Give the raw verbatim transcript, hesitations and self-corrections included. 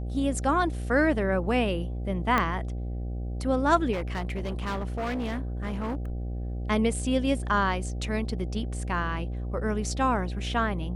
he has gone further away than that, to a lovelier country than California, I hope. And Miss Celia's eyes turned to the deep sky where early stars were shining.